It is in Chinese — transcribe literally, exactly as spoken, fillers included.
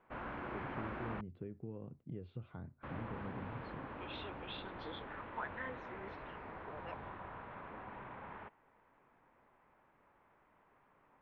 就是因为你追过也是韩韩国那边的是吗？不是不是，只是我那时是韩国的。